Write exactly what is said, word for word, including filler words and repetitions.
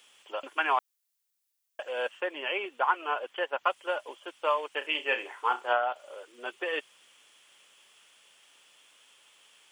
ثمانية وعشرين ثاني عيد عندنا ثلاثة قتلى وستة وثلاثين جريح، معناتها نتائج